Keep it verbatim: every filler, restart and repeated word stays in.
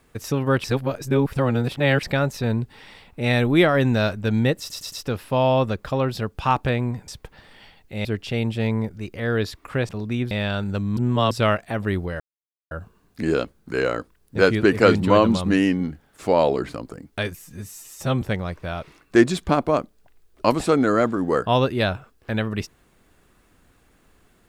It's Silver Silva Snow throwing in the Schneider, Wisconsin, and we are in the, the midst of fall. The colors are popping and are changing. The air is crisp, the leaves and the mums are everywhere. Yeah, they are. That's you, because mums, mums mean fall or something. It's, it's something like that. They just pop up. All of a sudden, they're everywhere. All the, yeah, and everybody's